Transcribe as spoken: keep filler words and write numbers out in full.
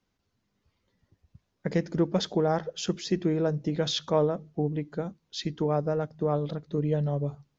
Aquest grup escolar substituí l'antiga escola pública situada a l'actual rectoria nova.